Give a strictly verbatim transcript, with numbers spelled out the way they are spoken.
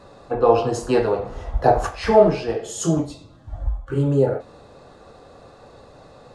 Мы должны исследовать, так в чем же суть примера?